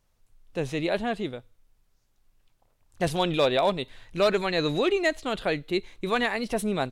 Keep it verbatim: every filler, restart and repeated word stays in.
Das ist ja die Alternative. Das wollen die Leute ja auch nicht. Die Leute wollen ja sowohl die Netzneutralität, die wollen ja eigentlich, dass niemand